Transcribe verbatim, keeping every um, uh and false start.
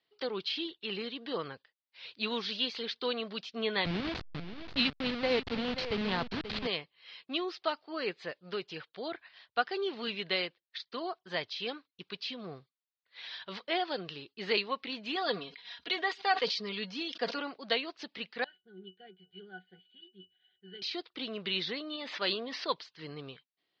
это ручей или ребенок. И уж если что-нибудь не на месте или появляется нечто необычное, не успокоится до тех пор, пока не выведает, что, зачем и почему. В Эвенли и за его пределами предостаточно людей, которым удается прекрасно вникать в дела соседей за счет пренебрежения своими собственными.